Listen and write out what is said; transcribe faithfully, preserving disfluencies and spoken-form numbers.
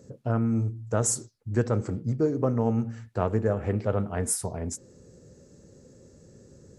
Ähm, das wird dann von eBay übernommen, da wird der Händler dann eins zu eins